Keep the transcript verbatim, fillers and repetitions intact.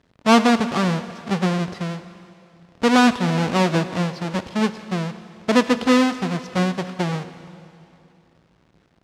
while that of Onyx is only two. The latter may always answer that he is free, but if the chaos is a strength of fear.